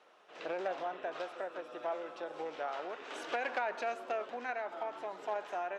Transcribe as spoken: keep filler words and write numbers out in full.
relevante despre Festivalul Cerbul de Aur. Sper că această punere față în față a